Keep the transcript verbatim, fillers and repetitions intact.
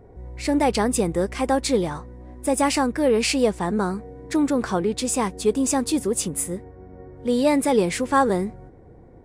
声带长茧得开刀治疗，再加上个人事业繁忙，重重考虑之下决定向剧组请辞。李艳在脸书发文，